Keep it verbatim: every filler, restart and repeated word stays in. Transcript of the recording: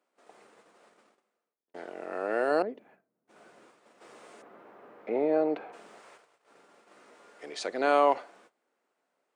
All right. And any second now.